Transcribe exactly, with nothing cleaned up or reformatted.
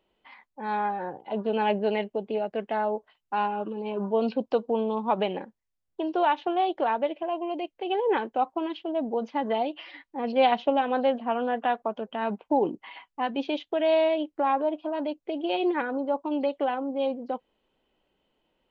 আহ একজন আরেকজনের প্রতি অতটাও আহ মানে বন্ধুত্বপূর্ণ হবে না। কিন্তু আসলে এই ক্লাবের খেলাগুলো দেখতে গেলে না তখন আসলে বোঝা যায় আহ, যে আসলে আমাদের ধারণাটা কতটা ভুল। আহ, বিশেষ করে এই ক্লাবের খেলা দেখতে গিয়েই না আমি যখন দেখলাম যে